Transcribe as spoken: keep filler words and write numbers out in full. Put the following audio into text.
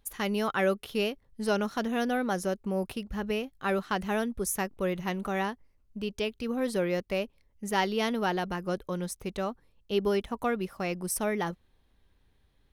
স্থানীয় আৰক্ষীয়ে জনসাধাৰণৰ মাজত মৌখিকভাৱে আৰু সাধাৰণ পোছাক পৰিধান কৰা ডিটেক্টিভৰ জৰিয়তে জালিয়ানৱালা বাগত অনুষ্ঠিত এই বৈঠকৰ বিষয়ে গোচৰ লাভ